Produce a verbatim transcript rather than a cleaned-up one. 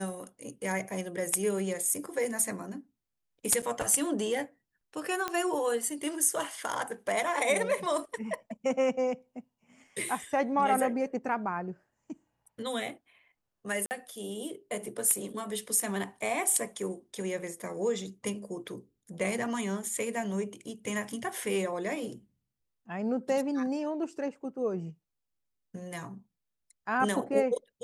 aí no Brasil, eu ia cinco vezes na semana. E se eu faltasse um dia, por que não veio hoje? Sentimos sua falta. Pera aí, meu É. irmão. Assédio moral Mas no é- ambiente de trabalho. não é? Mas aqui é tipo assim, uma vez por semana. Essa que eu, que eu ia visitar hoje tem culto dez da manhã, seis da noite e tem na quinta-feira, olha aí. Aí não teve nenhum dos três cultos hoje. Não, Ah, não. O porque. outro,